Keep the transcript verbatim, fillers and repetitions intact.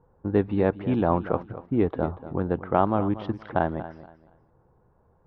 The V I P lounge of the theatre when the drama reached its climax.